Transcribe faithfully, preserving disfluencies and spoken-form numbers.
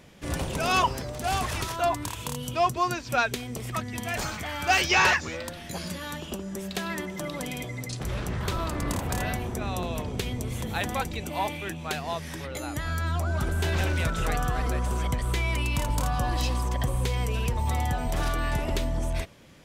No! No! It's no! No bullets, man! Fucking man! Yes! Let's go! I fucking offered my op for that, man. It's gonna be on the right, right side.